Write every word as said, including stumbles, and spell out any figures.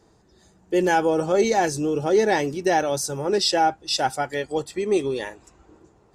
به نوارهایی از نورهای رنگی در آسمان شب شفق قطبی میگویند.